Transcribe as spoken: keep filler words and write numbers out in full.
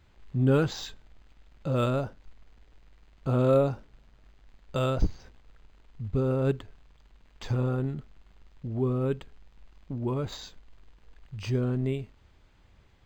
nurse, er, er, earth, bird, turn, word, worse, journey,